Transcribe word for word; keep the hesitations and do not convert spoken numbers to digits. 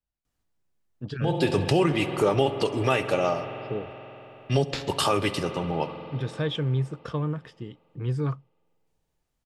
じゃあ、もっと言うと、ボルビックはもっと上手いから、そもっと買うべきだと思うわ。う。じゃあ最初水買わなくて、水は